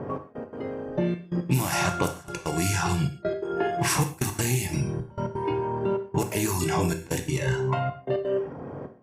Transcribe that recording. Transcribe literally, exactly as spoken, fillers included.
ما حطت طويهم وفوق الغيم وعيونهم البريئة